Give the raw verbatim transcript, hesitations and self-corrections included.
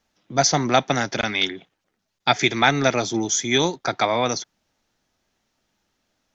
Va semblar penetrar en ell, afirmant la resolució que acabava d'assumir.